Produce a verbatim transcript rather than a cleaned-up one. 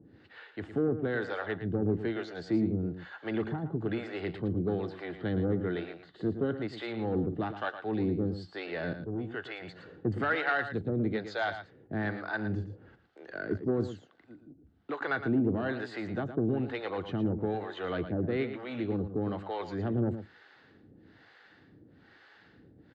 You have four players that are hitting double figures in a season. I mean, Lukaku could easily hit twenty goals if he was playing regularly. To certainly steamroll the flat track bully against the, uh, the weaker teams. It's very hard to defend against that. Um, and uh, I suppose, looking at the League of Ireland this season, that's the one thing about Shamrock Rovers. You're like, are they really going to score enough goals? Do they have enough